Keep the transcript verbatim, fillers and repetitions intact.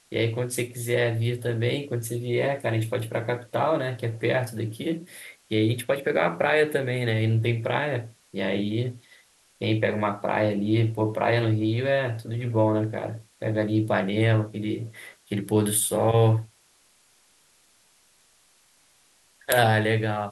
E aí, quando você quiser vir também, quando você vier, cara, a gente pode ir pra capital, né? Que é perto daqui. E aí a gente pode pegar uma praia também, né? E não tem praia. E aí, quem pega uma praia ali, pô, praia no Rio é tudo de bom, né, cara? Pega ali Ipanema, aquele, aquele pôr do sol. Ah, legal.